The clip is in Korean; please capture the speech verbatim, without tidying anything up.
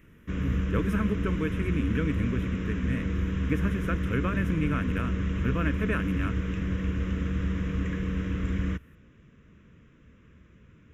여기서 한국 정부의 책임이 인정이 된 것이기 때문에 이게 사실상 절반의 승리가 아니라 절반의 패배 아니냐.